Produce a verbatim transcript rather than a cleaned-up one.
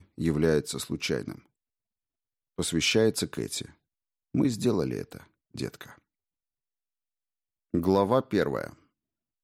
является случайным. Посвящается Кэти. Мы сделали это, детка. Глава первая.